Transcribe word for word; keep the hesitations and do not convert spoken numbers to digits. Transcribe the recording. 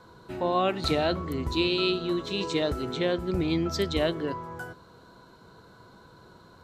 For jug, J U G, jug. Jug means jug.